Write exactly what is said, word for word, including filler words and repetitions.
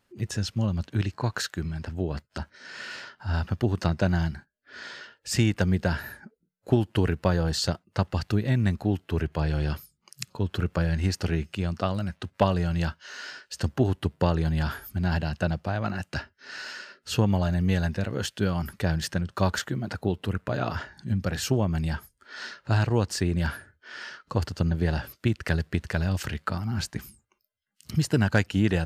itse asiassa molemmat yli kaksikymmentä vuotta. Me puhutaan tänään siitä, mitä kulttuuripajoissa tapahtui ennen kulttuuripajoja. Kulttuuripajojen historiikkiin on tallennettu paljon ja sitä on puhuttu paljon ja me nähdään tänä päivänä, että suomalainen mielenterveystyö on käynnistänyt kaksikymmentä kulttuuripajaa ympäri Suomen ja vähän Ruotsiin ja kohta tonne vielä pitkälle pitkälle Afrikkaan asti. Mistä nämä kaikki ideat